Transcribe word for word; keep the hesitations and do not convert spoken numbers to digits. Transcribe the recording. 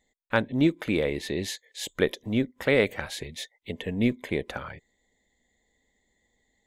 and nucleases split nucleic acids into nucleotides.